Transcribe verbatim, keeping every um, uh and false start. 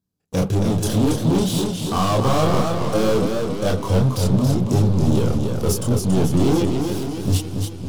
Er penetriert mich, aber äh, er kommt nie in mir. Das tut mir weh. Ich, ich,